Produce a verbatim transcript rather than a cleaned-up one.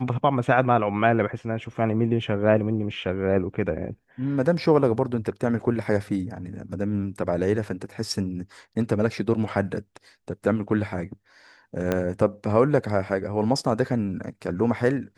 طبعا بساعد مع العمال، بحيث ان انا اشوف يعني مين اللي شغال ومين اللي مش شغال وكده يعني. ما دام شغلك برضو انت بتعمل كل حاجه فيه، يعني ما دام تبع العيله فانت تحس ان انت مالكش دور محدد، انت بتعمل كل حاجه. آه طب هقول لك على حاجه، هو المصنع ده كان كان له محل